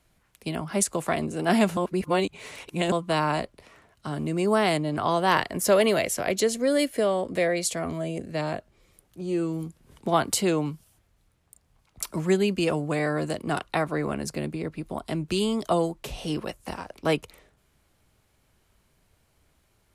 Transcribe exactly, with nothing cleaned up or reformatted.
you know, high school friends, and I have money, you know, that uh, knew me when and all that. And so anyway, so I just really feel very strongly that you want to really be aware that not everyone is going to be your people, and being okay with that. Like,